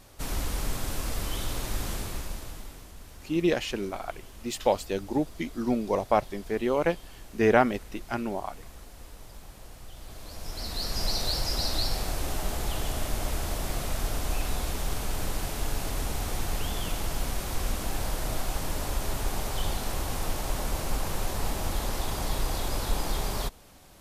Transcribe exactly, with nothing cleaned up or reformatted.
Fili ascellari, disposti a gruppi lungo la parte inferiore dei rametti annuali.